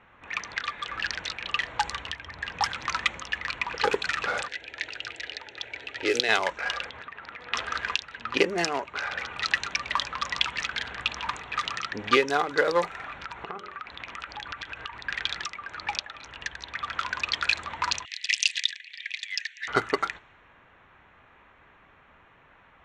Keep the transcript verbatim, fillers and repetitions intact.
Getting out. Getting out. Getting out, Gretel? Huh?